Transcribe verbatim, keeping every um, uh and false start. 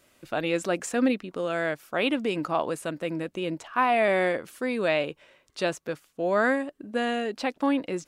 funny is, like, so many people are afraid of being caught with something that the entire freeway just before the checkpoint is